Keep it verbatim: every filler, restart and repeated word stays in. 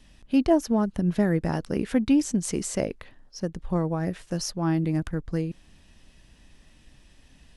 "He does want them very badly, for decency's sake," said the poor wife, thus winding up her plea.